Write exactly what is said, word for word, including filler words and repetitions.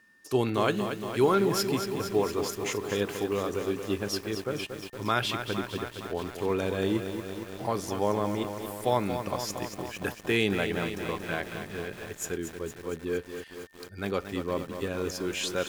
Stone nagy, jól néz ki, de borzasztó sok helyet foglal az elődjéhez képest, a másik pedig, hogy a kontrollerei, az valami fantasztikus, de tényleg nem tudok rá egyszerűbb vagy, vagy negatívabb jelzős szer